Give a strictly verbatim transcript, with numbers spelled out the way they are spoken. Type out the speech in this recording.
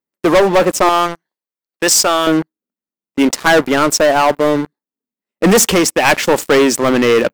the Rebel Bucket song, this song, the entire Beyonce album. In this case, the actual phrase lemonade